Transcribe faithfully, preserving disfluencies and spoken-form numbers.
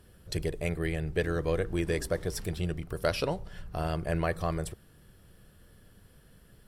to get angry and bitter about it. We They expect us to continue to be professional, um, and my comments